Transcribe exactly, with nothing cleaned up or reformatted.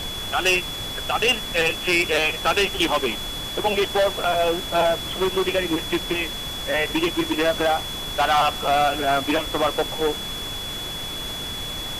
তাহলে তাদের যে তাদের কি হবে। এবং এরপর শুভেন্দু অধিকারীর নেতৃত্বে বিজেপির বিধায়করা তারা বিধানসভার পক্ষ